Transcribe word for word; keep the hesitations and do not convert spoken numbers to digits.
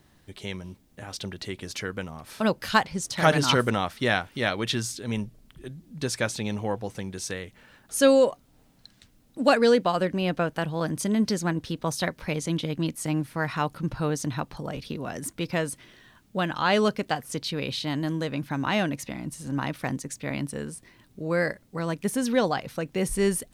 who came and asked him to take his turban off. Oh no, cut his turban off. Cut his off. turban off, yeah, yeah, which is, I mean, a disgusting and horrible thing to say. So what really bothered me about that whole incident is when people start praising Jagmeet Singh for how composed and how polite he was. Because when I look at that situation and living from my own experiences and my friends' experiences, we're we're like, this is real life. Like, this is